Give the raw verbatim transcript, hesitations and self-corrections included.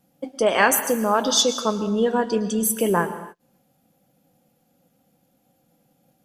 Der erste nordische Kombinierer, dem dies gelang.